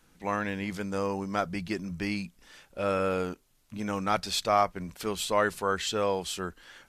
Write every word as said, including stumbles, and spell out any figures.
learning, even though we might be getting beat, uh, you know, not to stop and feel sorry for ourselves or,